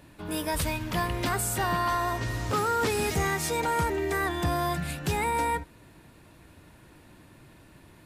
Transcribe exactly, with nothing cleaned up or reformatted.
네가 생각났어. 우리 다시 만날래.